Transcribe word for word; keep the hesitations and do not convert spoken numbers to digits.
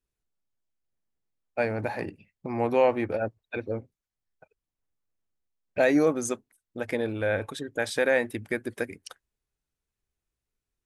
ايوه ده حقيقي، الموضوع بيبقى مختلف قوي. ايوه بالظبط. لكن الكشري بتاع الشارع انت بجد بتاكل.